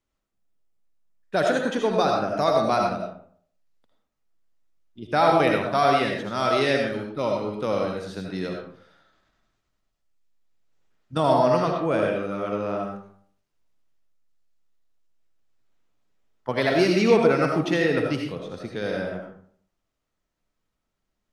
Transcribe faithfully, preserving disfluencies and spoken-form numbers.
Claro, yo la escuché con banda, estaba con banda. Y estaba bueno, estaba bien, sonaba bien, me gustó, me gustó en ese sentido. No, no me acuerdo, la verdad. Porque la vi en vivo, pero no escuché los discos, así que.